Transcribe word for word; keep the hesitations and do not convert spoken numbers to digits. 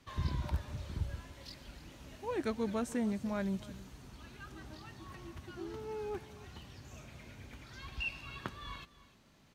Ой, какой бассейник маленький.